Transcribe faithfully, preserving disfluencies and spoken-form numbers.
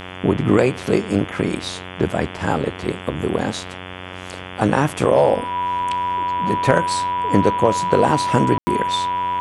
would greatly increase the vitality of the West. And after all, the Turks, in the course of the last hundred years,